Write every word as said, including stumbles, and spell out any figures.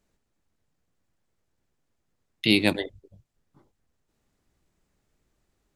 ठीक है भाई।